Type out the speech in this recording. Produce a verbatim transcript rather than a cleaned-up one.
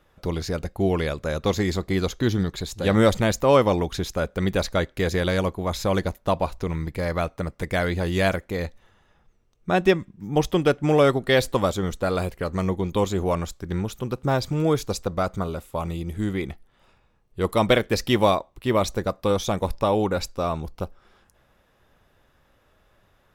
tuli sieltä kuulijalta, ja tosi iso kiitos kysymyksestä, ja myös näistä oivalluksista, että mitäs kaikkea siellä elokuvassa olikaan tapahtunut, mikä ei välttämättä käy ihan järkeä. Mä en tiedä, musta tuntuu, että mulla on joku kestoväsymys tällä hetkellä, että mä nukun tosi huonosti, niin musta tuntuu, että mä en edes muista sitä Batman-leffaa niin hyvin, joka on periaatteessa kiva, kiva sitten katsoa jossain kohtaa uudestaan, mutta